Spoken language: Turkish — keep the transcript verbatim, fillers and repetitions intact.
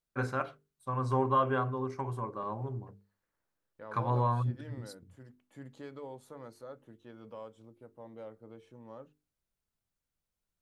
eser. Sonra Zor Dağ bir anda olur, çok Zor Dağ, anladın mı? Ya Kapalı valla bir şey alanı diyeyim mi? bilmiyorsun. Türk Türkiye'de olsa mesela Türkiye'de dağcılık yapan bir arkadaşım var.